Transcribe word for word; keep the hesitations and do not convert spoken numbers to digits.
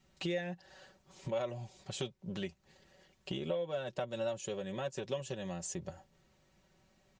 כי אה, בא לו פשוט בלי. כי היא לא הייתה בן אדם שאוהב אנימציות, לא משנה מה הסיבה.